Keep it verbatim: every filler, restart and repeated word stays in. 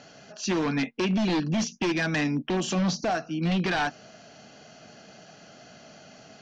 ed il dispiegamento sono stati migrati